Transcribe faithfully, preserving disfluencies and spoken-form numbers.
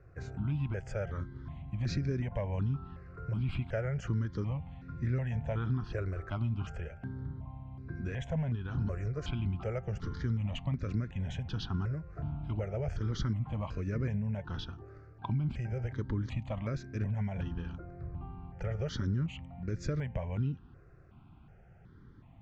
Luigi Becerra y Desiderio Pavoni modificaran su método y lo orientaran hacia el mercado industrial. De esta manera, Moriondo se limitó a la construcción de unas cuantas máquinas hechas a mano que guardaba celosamente bajo llave en una casa, convencido de que publicitarlas era una mala idea. Tras dos años, Becerra y Pavoni